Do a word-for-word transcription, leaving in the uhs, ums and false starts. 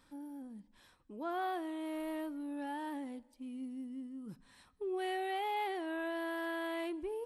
Whatever I do, wherever I be,